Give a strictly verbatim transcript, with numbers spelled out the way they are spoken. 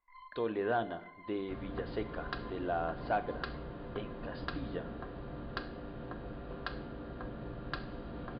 toledana de Villaseca de la Sagra, en Castilla.